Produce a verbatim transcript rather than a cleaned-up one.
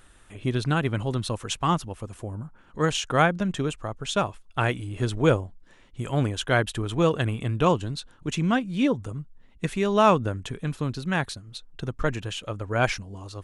He does not even hold himself responsible for the former, or ascribe them to his proper self, that is his will. He only ascribes to his will any indulgence which he might yield them if he allowed them to influence his maxims to the prejudice of the rational laws of